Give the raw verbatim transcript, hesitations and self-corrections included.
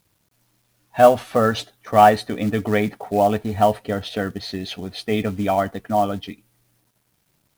Health First tries to integrate quality healthcare services with state-of-the-art technology.